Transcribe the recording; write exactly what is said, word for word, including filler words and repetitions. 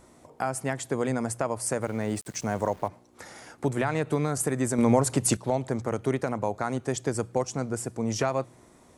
А сняг ще вали на места в Северна и Източна Европа. Под влиянието на средиземноморски циклон температурите на Балканите ще започнат да се понижават